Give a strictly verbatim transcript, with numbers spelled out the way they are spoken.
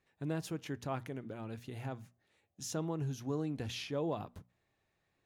And that's what you're talking about. If you have someone who's willing to show up